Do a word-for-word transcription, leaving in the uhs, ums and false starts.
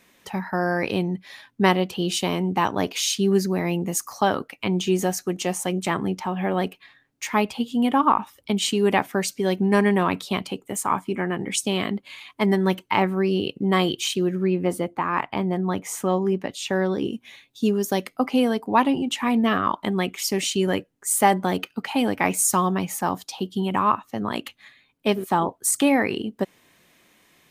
to her in meditation that like she was wearing this cloak, and Jesus would just like gently tell her like, try taking it off. And she would at first be like, no, no, no, I can't take this off. You don't understand. And then like every night she would revisit that. And then like slowly but surely he was like, okay, like, why don't you try now? And like, so she like said like, okay, like I saw myself taking it off and like, it felt scary, but